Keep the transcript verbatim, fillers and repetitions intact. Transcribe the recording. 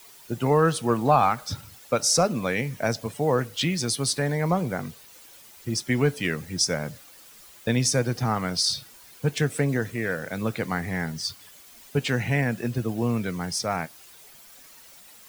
The doors were locked, but suddenly, as before, Jesus was standing among them. "Peace be with you," he said. Then he said to Thomas, "Put your finger here and look at my hands. Put your hand into the wound in my side.